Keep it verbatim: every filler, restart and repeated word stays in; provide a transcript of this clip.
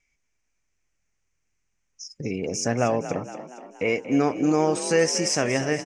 Sí, esa es la otra. Eh, no, no sé si sabías de